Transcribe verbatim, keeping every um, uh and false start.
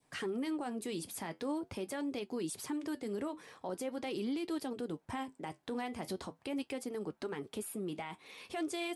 강릉, 광주 이십사 도, 대전, 대구 이십삼 도 등으로 어제보다 일, 이 도 정도 높아 낮 동안 다소 덥게 느껴지는 곳도 많겠습니다. 현재